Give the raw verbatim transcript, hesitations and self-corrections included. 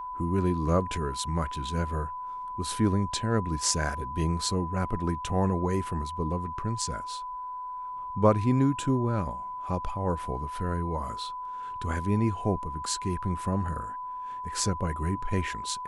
who really loved her as much as ever, was feeling terribly sad at being so rapidly torn away from his beloved princess. But he knew too well how powerful the fairy was to have any hope of escaping from her, except by great patience